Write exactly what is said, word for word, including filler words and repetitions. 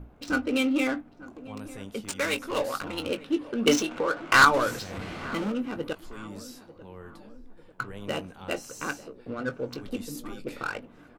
something in here. I want to thank you. It's very cool. I mean, it keeps them busy for hours. And when you have a dog, please, Lord, reign in us. That's absolutely wonderful to keep them occupied.